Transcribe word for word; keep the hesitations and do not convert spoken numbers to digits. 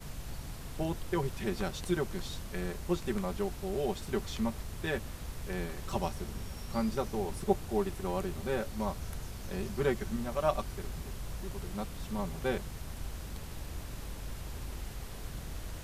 放っておいて、じゃあ出力し、えー、ポジティブな情報を出力しまくって、えー、カバーする感じだとすごく効率が悪いので、まあえー、ブレーキを踏みながらアクセルを踏むということになってしまうので、